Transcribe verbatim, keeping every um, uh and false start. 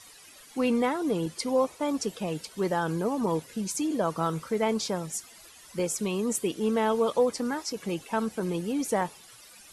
We now need to authenticate with our normal P C logon credentials. This means the email will automatically come from the user